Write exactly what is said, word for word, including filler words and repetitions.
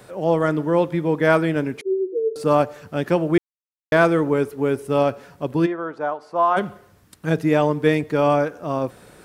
all around the world, people gathering under trees. Uh, a couple of weeks ago, gather with with uh, believers outside at the Allen Bank uh, uh,